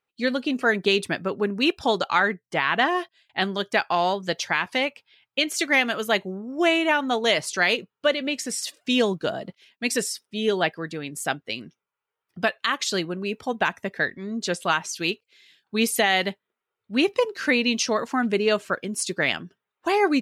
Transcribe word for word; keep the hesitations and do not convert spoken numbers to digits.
you're looking for engagement. But when we pulled our data and looked at all the traffic, Instagram, it was like way down the list, right? But it makes us feel good. It makes us feel like we're doing something. But actually, when we pulled back the curtain just last week, we said, we've been creating short form video for Instagram. Why are we